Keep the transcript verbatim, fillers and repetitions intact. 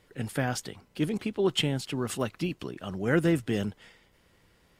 and fasting, giving people a chance to reflect deeply on where they've been